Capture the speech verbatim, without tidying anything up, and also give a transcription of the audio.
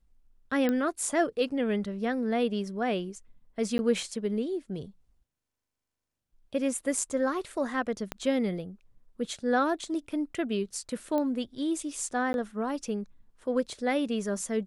I am not so ignorant of young ladies' ways as you wish to believe me. It is this delightful habit of journaling which largely contributes to form the easy style of writing for which ladies are so